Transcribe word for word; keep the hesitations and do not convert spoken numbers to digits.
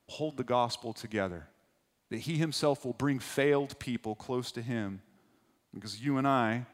hold the gospel together, that he himself will bring failed people close to him, because you and I